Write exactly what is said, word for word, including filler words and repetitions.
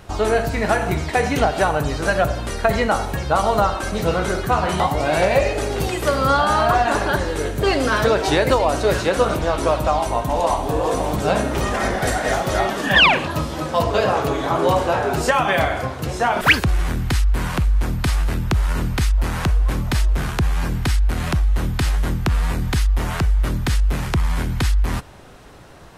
所以说心里还是挺开心的。这样的你是在这开心的，然后呢，你可能是看了一眼，哎，你怎么？哎，对对对，这个节奏啊，这个节奏你们要抓掌握好，好不好？哎，好，可以了，我来下边，下边。